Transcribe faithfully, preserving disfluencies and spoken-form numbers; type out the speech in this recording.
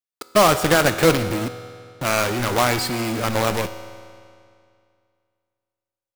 Oh, it's the guy that Cody beat. Uh, you know, why is he on the level of